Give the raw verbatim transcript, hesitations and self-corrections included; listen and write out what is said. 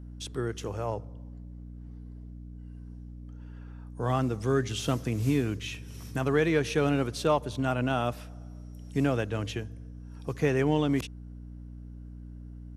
spiritual help. We're on the verge of something huge. Now, the radio show in and of itself is not enough. You know that, don't you? Okay, they won't let me